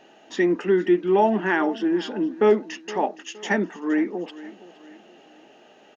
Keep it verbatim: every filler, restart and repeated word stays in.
included longhouses and boat-topped temporary or